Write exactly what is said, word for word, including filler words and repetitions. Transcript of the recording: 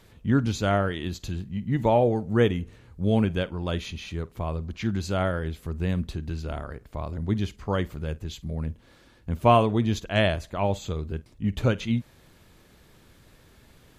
Your desire is to, you've already wanted that relationship, Father, but your desire is for them to desire it, Father. And we just pray for that this morning. And Father, we just ask also that you touch each